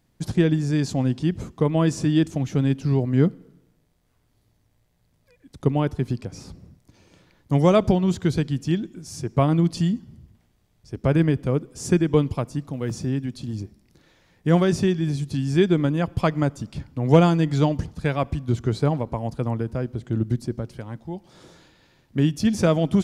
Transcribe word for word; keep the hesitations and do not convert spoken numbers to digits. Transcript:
industrialiser son équipe, comment essayer de fonctionner toujours mieux, comment être efficace. Donc voilà pour nous ce que c'est qu'Itil. Ce n'est pas un outil, ce n'est pas des méthodes, c'est des bonnes pratiques qu'on va essayer d'utiliser. Et on va essayer de les utiliser de manière pragmatique. Donc voilà un exemple très rapide de ce que c'est. On ne va pas rentrer dans le détail parce que le but, ce n'est pas de faire un cours. Mais Itil, c'est avant tout